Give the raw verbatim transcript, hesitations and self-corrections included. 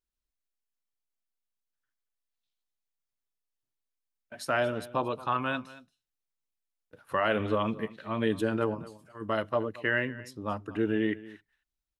Next item is public comment. For items on, on the agenda, covered by a public hearing, this is an opportunity